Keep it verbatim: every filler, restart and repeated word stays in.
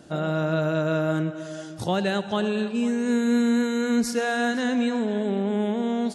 خلق الإنسان من